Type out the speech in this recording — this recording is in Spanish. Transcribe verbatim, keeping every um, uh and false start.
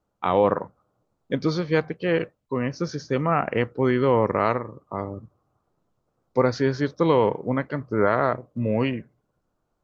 ahorro. Entonces, fíjate que con este sistema he podido ahorrar, ah, por así decírtelo, una cantidad muy,